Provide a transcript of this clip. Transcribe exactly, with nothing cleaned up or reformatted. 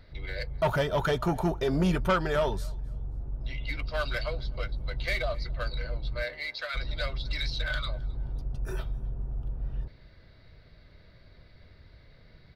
Do that. Okay, okay, cool, cool. And me, the permanent host. You, you the permanent host, but but K-Dog's the permanent host, man. He ain't trying to, you know, just get his shine off.